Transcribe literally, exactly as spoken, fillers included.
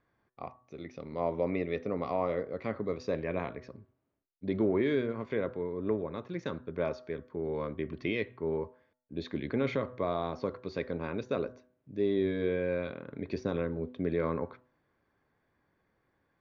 att liksom, ja, vara medveten om att ja, jag, jag kanske behöver sälja det här liksom. Det går ju, har flera på att låna till exempel brädspel på bibliotek, och du skulle ju kunna köpa saker på second hand istället. Det är ju mycket snällare mot miljön, och